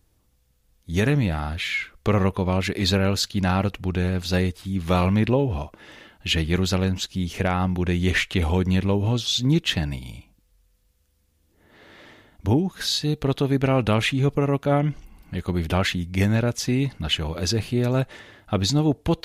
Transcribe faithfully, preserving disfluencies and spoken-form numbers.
Jeremiáš prorokoval, že izraelský národ bude v zajetí velmi dlouho, že jeruzalémský chrám bude ještě hodně dlouho zničený. Bůh si proto vybral dalšího proroka, jakoby v další generaci našeho Ezechiele, aby znovu